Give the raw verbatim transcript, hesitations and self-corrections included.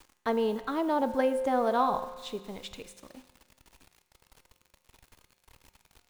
I mean, I'm not a Blaisdell at all, she finished hastily.